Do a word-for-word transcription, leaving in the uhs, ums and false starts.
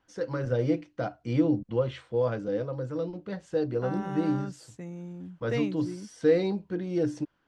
Se- Mas aí é que tá. Eu dou as forras a ela, mas ela não percebe, ela não vê Ah, isso. sim. Mas eu tô Entendi. sempre assim.